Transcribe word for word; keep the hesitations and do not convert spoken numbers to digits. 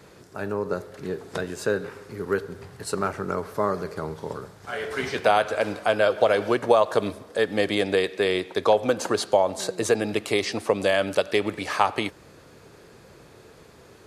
I know that, you, as you said, you've written, it's a matter now for the Ceann Comhairle. I appreciate that, and, and uh, what I would welcome, uh, maybe in the, the, the government's response, is an indication from them that they would be happy